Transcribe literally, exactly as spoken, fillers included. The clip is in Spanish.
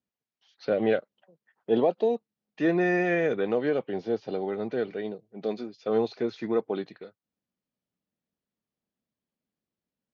O sea, mira, el vato tiene de novia a la princesa, la gobernante del reino, entonces sabemos que es figura política.